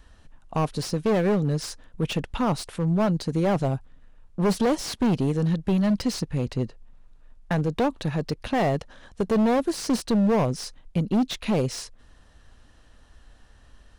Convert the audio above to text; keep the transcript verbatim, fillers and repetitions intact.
after severe illness, which had passed from one to the other, was less speedy than had been anticipated, and the doctor had declared that the nervous system was, in each case,